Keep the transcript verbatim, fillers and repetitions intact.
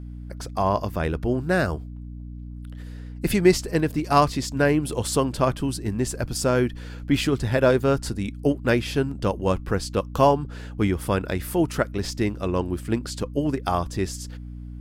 are available now. If you missed any of the artist names or song titles in this episode, be sure to head over to the alt nation dot wordpress dot com where you'll find a full track listing along with links to all the artists